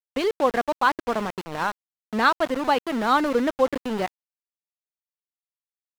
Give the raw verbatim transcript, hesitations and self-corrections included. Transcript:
Bill போடுறப்ப பாத்து போட மாட்டீங்களா? நாற்பது ரூபாய்க்கு நானூறுன்னு போட்டிருக்கீங்க.